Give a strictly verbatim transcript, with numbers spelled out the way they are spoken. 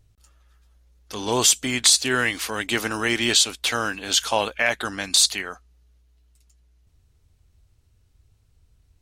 The low-speed steering for a given radius of turn is called Ackermann steer.